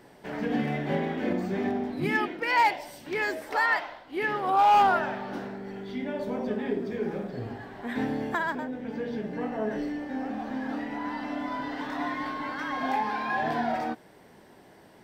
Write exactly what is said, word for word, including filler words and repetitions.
You bitch! You slut! You whore! She knows what to do too, don't she? In the position first.